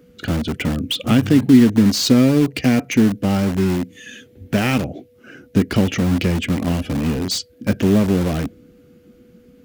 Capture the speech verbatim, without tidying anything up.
kinds of terms. I think we have been so captured by the battle that cultural engagement often is at the level of I